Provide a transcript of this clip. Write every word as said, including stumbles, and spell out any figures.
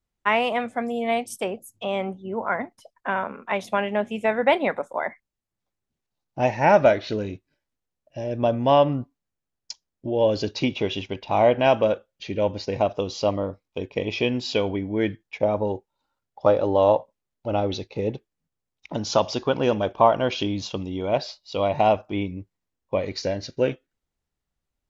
I am from the United States and you aren't. Um, I just wanted to know if you've ever been here before. I have actually. Uh, my mum was a teacher. She's retired now, but she'd obviously have those summer vacations. So we would travel quite a lot when I was a kid. And subsequently, on my partner, she's from the U S. So I have been quite extensively.